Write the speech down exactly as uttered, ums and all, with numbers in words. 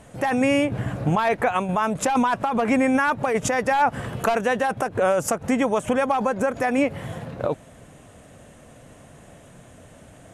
त्यांनी मायक आमच्या माता भगिनींना पैशाच्या कर्जाच्या तक सक्तीची वसुलीबाबत जर त्यांनी